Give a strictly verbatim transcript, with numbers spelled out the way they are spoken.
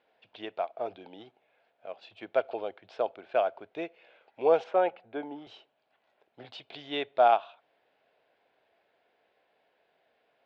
multiplié par un demi. Alors si tu n'es pas convaincu de ça, on peut le faire à côté. Moins cinq demi multiplié par